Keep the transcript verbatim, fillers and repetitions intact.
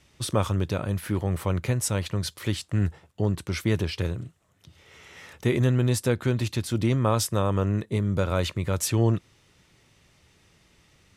machen mit der Einführung von Kennzeichnungspflichten und Beschwerdestellen. Der Innenminister kündigte zudem Maßnahmen im Bereich Migration